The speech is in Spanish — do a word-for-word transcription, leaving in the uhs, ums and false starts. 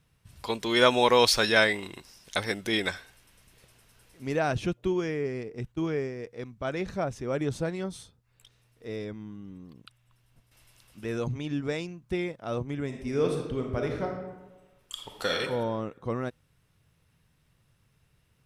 con tu vida amorosa ya en Argentina? Mirá, yo estuve, estuve en pareja hace varios años, em, de dos mil veinte a dos mil veintidós estuve en pareja Ok. con, con una